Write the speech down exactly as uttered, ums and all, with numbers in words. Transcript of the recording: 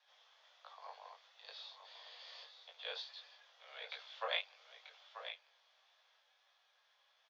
Come on, yes. And just make a frame, make a frame.